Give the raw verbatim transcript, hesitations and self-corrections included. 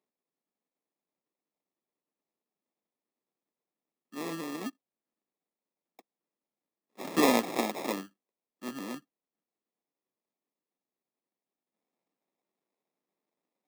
Uhum. Sim, sim, sim. Uhum.